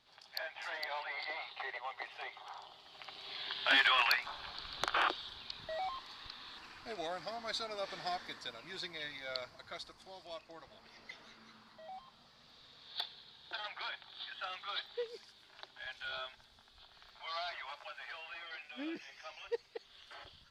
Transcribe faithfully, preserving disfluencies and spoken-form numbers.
How you doing, Lee? Hey, Warren. How am I set it up in Hopkinton? I'm using a, uh, a custom twelve watt portable. Sound good. You sound good. And um, where are you? Up on the hill there in, uh, in Cumberland?